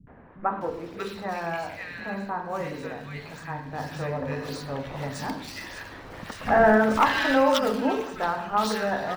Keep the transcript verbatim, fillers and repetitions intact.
bajo Wikipedia zijn vaak mooie liederen. Daar ga ik daar zo wel even over zeggen. Uh, afgelopen woensdag hadden we